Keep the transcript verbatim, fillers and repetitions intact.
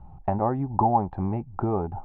And are you going to make good